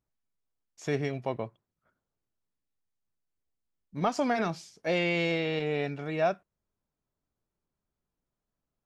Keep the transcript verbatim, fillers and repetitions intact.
Sí, un poco. Más o menos. Eh, en realidad,